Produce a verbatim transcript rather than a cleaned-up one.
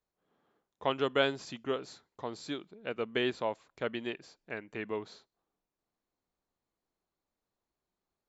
Contraband cigarettes concealed at the base of cabinets and tables.